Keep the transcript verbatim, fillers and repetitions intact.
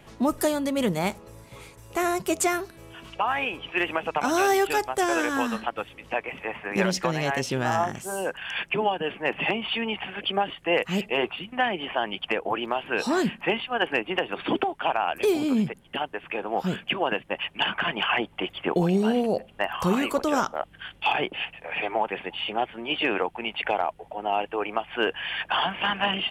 もう一回呼んでみるね。たけちゃん。はい、失礼しました。たまちゃん、よかった。レポート佐藤清水武です。よろしくお願いいたします。今日はですね、先週に続きまして、はい、えー、深大寺さんに来ております。はい、先週はですね、深大寺の外からレポートしていたんですけれども、えーはい、今日はですね、中に入ってきておりましてですね。ということは、はい、もうですね、しがつにじゅうろくにちから行われております元三大師